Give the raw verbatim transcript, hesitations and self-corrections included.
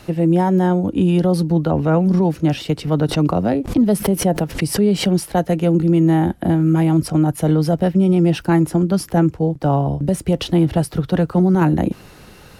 wymianę i rozbudowę również sieci wodociągowej. Inwestycja ta wpisuje się w strategię gminy mającą na celu zapewnienie mieszkańcom dostępu do bezpiecznej infrastruktury komunalnej.